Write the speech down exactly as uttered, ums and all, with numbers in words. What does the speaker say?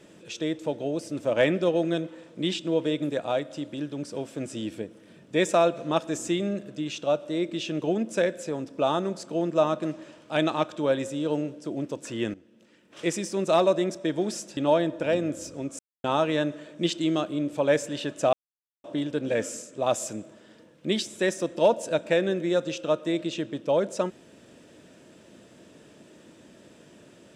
steht vor großen Veränderungen, nicht nur wegen der I T-Bildungsoffensive. Deshalb macht es Sinn, die strategischen Grundsätze und Planungsgrundlagen einer Aktualisierung zu unterziehen. Es ist uns allerdings bewusst, die neuen Trends und Szenarien nicht immer in verlässliche Zahlen abbilden lassen. Nichtsdestotrotz erkennen wir die strategische Bedeutsamkeit